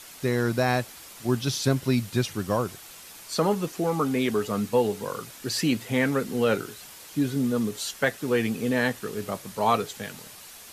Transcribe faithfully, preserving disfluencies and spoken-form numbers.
there that were just simply disregarded. Some of the former neighbors on Boulevard received handwritten letters accusing them of speculating inaccurately about the Broaddus family.